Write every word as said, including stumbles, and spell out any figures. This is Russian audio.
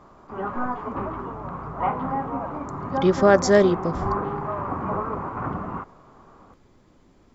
Рифат Зарипов.